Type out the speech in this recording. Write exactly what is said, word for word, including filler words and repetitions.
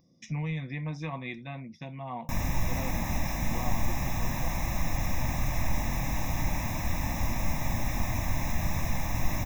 Kenwi d Imaziɣen yellan deg tama